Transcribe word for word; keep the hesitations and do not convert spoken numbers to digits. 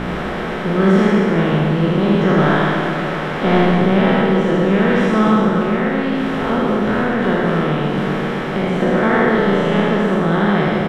blizzard rain beginning to last. And there is a very small, very oh, bird of rain. It's the bird that just kept us alive.